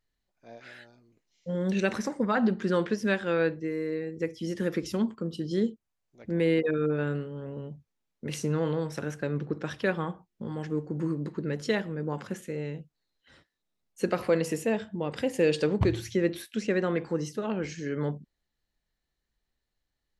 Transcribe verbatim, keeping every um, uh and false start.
Euh, Hum, J'ai l'impression qu'on va de plus en plus vers euh, des, des activités de réflexion, comme tu dis. d'accord. Mais, euh, mais sinon, non, ça reste quand même beaucoup de par cœur, hein. On mange beaucoup, beaucoup, beaucoup de matière, mais bon, après, c'est, c'est parfois nécessaire. Bon, après, c'est- je t'avoue que tout ce qu'il y avait, tout ce qu'il y avait dans mes cours d'histoire, je m'en